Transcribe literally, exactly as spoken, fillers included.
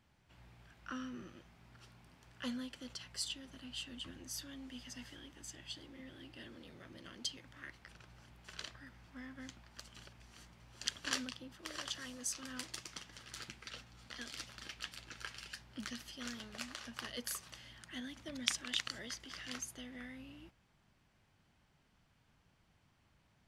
Um, I like the texture that I showed you on this one because I feel like that's actually really good when you rub it onto your back or wherever. I'm looking forward to trying this one out. I like the feeling of that. It's, I like the massage bars because they're very